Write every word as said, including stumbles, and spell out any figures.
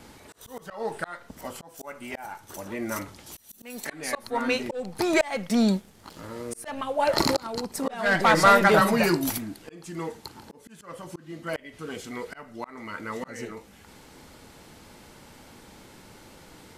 So so ka osofo de a odinam. So for me obi edi. Se ma wife a wotu a pass na mu ye wu. Enti no office osofo din pra editor no eboa no ma na wanse no.